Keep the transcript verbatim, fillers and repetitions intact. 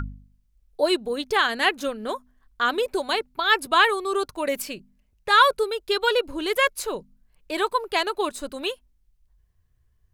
ওই বইটা আনার জন্য আমি তোমায় পাঁচবার অনুরোধ করেছি, তাও তুমি কেবলই ভুলে যাচ্ছ। এরকম কেন করছো তুমি?